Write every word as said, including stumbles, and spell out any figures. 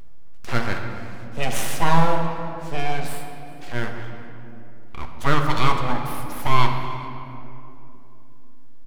The sound says Jennifer Edwards said